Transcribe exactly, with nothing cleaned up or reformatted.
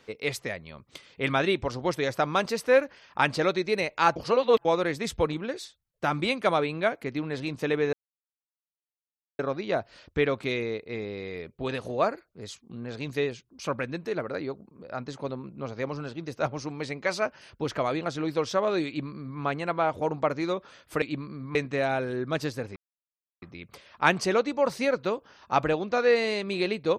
este año. El Madrid, por supuesto, ya está en Manchester. Ancelotti tiene a solo dos jugadores disponibles. También Camavinga, que tiene un esguince leve de rodilla, pero que eh, puede jugar. Es un esguince sorprendente, la verdad. Yo antes, cuando nos hacíamos un esguince, estábamos un mes en casa, pues Camavinga se lo hizo el sábado y, y mañana va a jugar un partido frente al Manchester City. Ancelotti, por cierto, a pregunta de Miguelito,